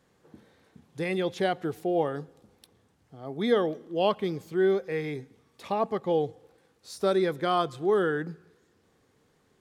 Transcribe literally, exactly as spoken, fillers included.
Daniel chapter four. Uh, we are walking through a topical study of God's Word,